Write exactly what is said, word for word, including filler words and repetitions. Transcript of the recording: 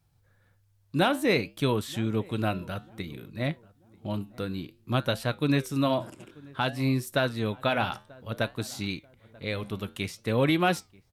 なぜ今日収録なんだっていうね、本当にまた灼熱のハジンスタジオから私、えー、お届けしておりまし